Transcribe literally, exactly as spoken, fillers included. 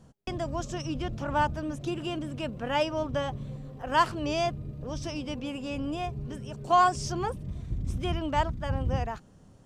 Енді осы үйде тұрбатымыз келгенімізге бір ай болды. Рахмет, осы үйде бергеніне біз қуанышымыз. Сіздердің барлықтарыңызға рахмет.